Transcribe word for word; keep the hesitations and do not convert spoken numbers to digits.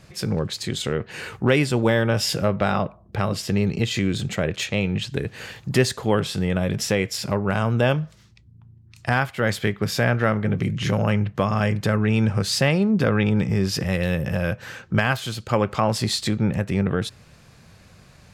and works to sort of raise awareness about Palestinian issues and try to change the discourse in the United States around them. After I speak with Sandra, I'm going to be joined by Dareen Hossain. Dareen is a, a Master's of Public Policy student at the University